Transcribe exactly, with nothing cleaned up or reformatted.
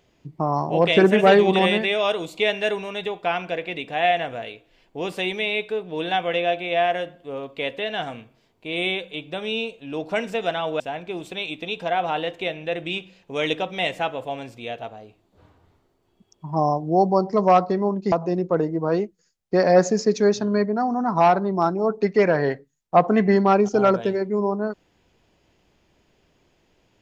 हाँ, वो और फिर भी कैंसर से भाई जूझ रहे उन्होंने। थे, और उसके अंदर उन्होंने जो काम करके दिखाया है ना भाई, वो सही में एक बोलना पड़ेगा कि यार, अ, कहते हैं ना हम कि एकदम ही लोखंड से बना हुआ इंसान, कि उसने इतनी खराब हालत के अंदर भी वर्ल्ड कप में ऐसा परफॉर्मेंस दिया था भाई। हाँ, वो मतलब वाकई में उनकी याद देनी पड़ेगी भाई, कि ऐसी सिचुएशन में भी ना उन्होंने हार नहीं मानी और टिके रहे, अपनी बीमारी से हाँ लड़ते भाई। हुए भी उन्होंने